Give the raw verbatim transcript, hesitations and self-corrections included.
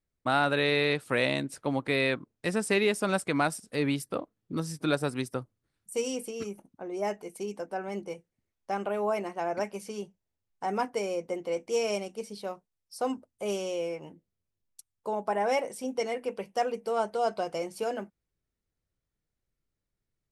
Madre, Friends, como que esas series son las que más he visto. No sé si tú las has visto. Sí, sí, olvídate, sí, totalmente. Están re buenas, la verdad que sí. Además te, te entretiene, qué sé yo. Son eh, como para ver sin tener que prestarle toda, toda tu atención